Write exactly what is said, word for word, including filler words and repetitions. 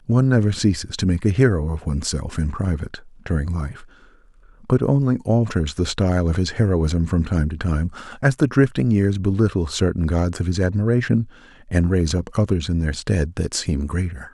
One never ceases to make a hero of oneself in private, during life, but only alters the style of his heroism from time to time, as the drifting years belittle certain gods of his admiration and raise up others in their stead that seem greater.